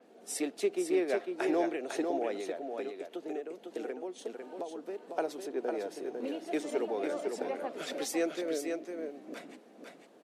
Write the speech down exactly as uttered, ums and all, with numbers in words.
Si el cheque si llega a nombre, no sé cómo va a llegar, pero estos dineros, el reembolso, el reembolso va a volver a la subsecretaría de Hacienda. Eso se lo puedo garantizar. Presidente, presidente...